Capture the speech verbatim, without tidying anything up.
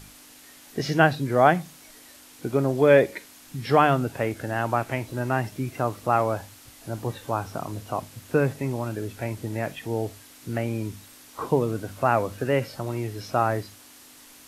This is nice and dry. We're going to work dry on the paper now by painting a nice detailed flower and a butterfly set on the top. The first thing I want to do is paint in the actual main colour of the flower. For this I want to use the size